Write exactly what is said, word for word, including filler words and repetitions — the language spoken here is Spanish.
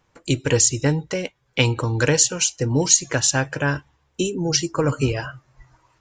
y presidente en congresos de música sacra y musicología.